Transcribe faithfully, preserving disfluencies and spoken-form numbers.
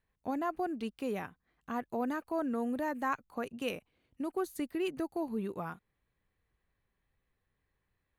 ᱚᱱᱟᱵᱚᱱ ᱨᱤᱠᱟᱹᱭᱟ ᱟᱨ ᱚᱱᱟ ᱠᱚ ᱱᱳᱝᱨᱟ ᱫᱟᱜ ᱠᱷᱚᱡ ᱜᱮ ᱱᱩᱠᱩ ᱥᱤᱠᱲᱤᱡ ᱫᱚᱠᱚ ᱦᱩᱭᱩᱜᱼᱟ ᱾